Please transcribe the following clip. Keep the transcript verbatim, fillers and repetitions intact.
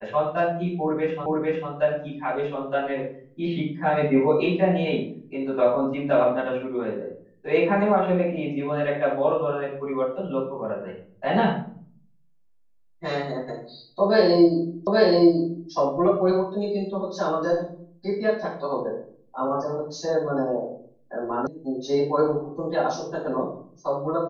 সন্তান কি পড়বে পড়বে সন্তান কি খাবে, সন্তানের কি শিক্ষা আমি দেবো, এইটা নিয়েই কিন্তু তখন চিন্তা ভাবনাটা শুরু হয়ে যায়। তো এখানেও আসলে কি জীবনের একটা বড় ধরনের পরিবর্তন লক্ষ্য করা যায়, তাই না? হ্যাঁ, হ্যাঁ, হ্যাঁ। তবে এই তবে এই সবগুলো পরিবর্তনই কিন্তু হচ্ছে আমাদের প্রিপেয়ার থাকতে হবে। আমাদের হচ্ছে মানে আহ, মানে যে পরিবর্তনটি আসুক না কেন, সবগুলা